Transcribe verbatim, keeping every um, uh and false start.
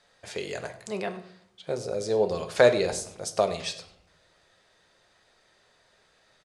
féljenek. Igen. És ez, ez jó dolog. Feri, ezt, ezt tanítsd.